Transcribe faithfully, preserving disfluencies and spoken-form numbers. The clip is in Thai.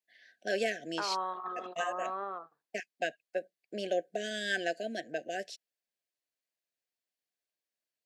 เราอยากมีอ๋อ ชีวิตแบบว่าแบบ อยากแบบ แบบมีรถบ้าน แล้วก็เหมือนแบบว่า ข